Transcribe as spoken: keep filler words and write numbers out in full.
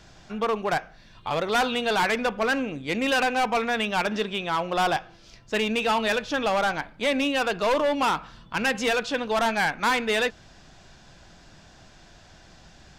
நண்பரும் கூட. அவர்களால் நீங்கள் அடைந்த பலன் எண்ணில் அடங்கா பலனை நீங்கள் அடைஞ்சிருக்கீங்க அவங்களால. சரி, இன்னைக்கு அவங்க எலெக்ஷனில் வராங்க, ஏன் நீங்கள் அதை கௌரவமாக அண்ணாச்சி எலெக்ஷனுக்கு வராங்க, நான் இந்த எலெக்ஷன்